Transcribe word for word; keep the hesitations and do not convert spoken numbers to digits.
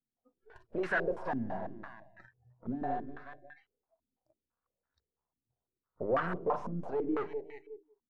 Please understand that when one person's radiation